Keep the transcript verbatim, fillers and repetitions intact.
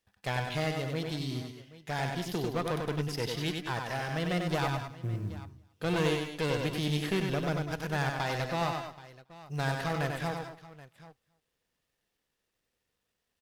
การแพทย์ยังไม่ดีการพิสูจน์ว่าคนคนหนึ่งเสียชีวิตอาจจะไม่แม่นยำก็เลยเกิดวิธีนี้ขึ้นแล้วมันพัฒนาไปแล้วก็นานเข้านานเข้า